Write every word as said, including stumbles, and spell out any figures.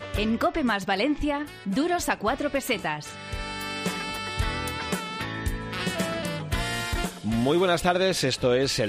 En Cope Más Valencia, duros a cuatro pesetas. Muy buenas tardes, esto es el